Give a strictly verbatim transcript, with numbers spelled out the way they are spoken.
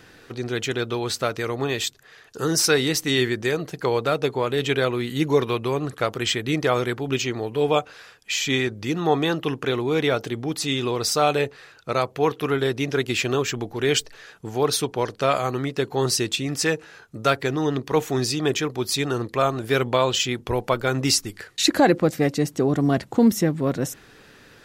dintre cele două state românești. Însă este evident că odată cu alegerea lui Igor Dodon ca președinte al Republicii Moldova și din momentul preluării atribuțiilor sale, raporturile dintre Chișinău și București vor suporta anumite consecințe, dacă nu în profunzime, cel puțin în plan verbal și propagandistic. Și care pot fi aceste urmări? Cum se vor răspunde?